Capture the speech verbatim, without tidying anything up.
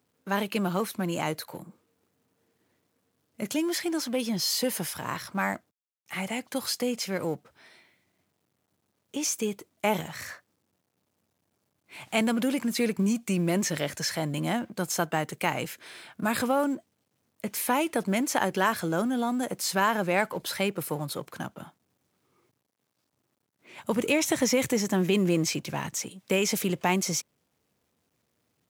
waar ik in mijn hoofd maar niet uitkom. Het klinkt misschien als een beetje een suffe vraag, maar hij duikt toch steeds weer op. Is dit erg? En dan bedoel ik natuurlijk niet die mensenrechten schendingen, dat staat buiten kijf. Maar gewoon het feit dat mensen uit lage lonenlanden het zware werk op schepen voor ons opknappen. Op het eerste gezicht is het een win-win situatie. Deze Filipijnse